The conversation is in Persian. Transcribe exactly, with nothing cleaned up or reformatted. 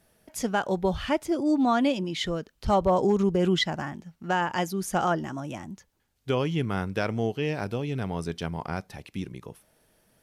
و ابهت او مانع میشد تا با او روبرو شوند و از او سؤال نمایند. دایی من در موقع ادای نماز جماعت تکبیر می گفت.